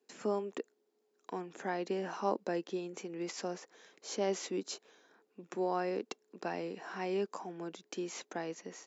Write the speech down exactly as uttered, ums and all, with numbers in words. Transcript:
firmed on Friday, helped by gains in resource shares which buoyed by higher commodities prices.